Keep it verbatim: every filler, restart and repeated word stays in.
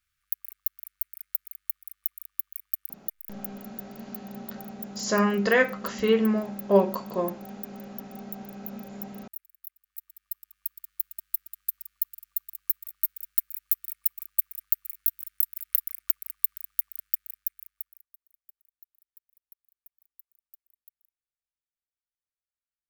Саундтрек к фильму окко.